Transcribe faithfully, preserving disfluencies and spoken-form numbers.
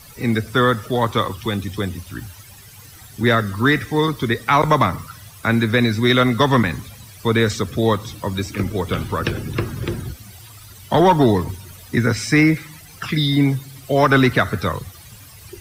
in the third quarter of twenty twenty-three. We are grateful to the Alba Bank and the Venezuelan government for their support of this important project. Our goal is a safe, clean, orderly capital